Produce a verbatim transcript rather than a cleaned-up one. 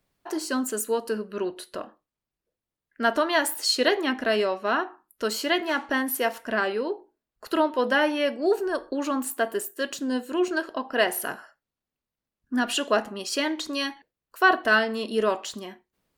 tysiące złotych brutto. Natomiast średnia krajowa to średnia pensja w kraju, którą podaje Główny Urząd Statystyczny w różnych okresach, na przykład miesięcznie, kwartalnie i rocznie.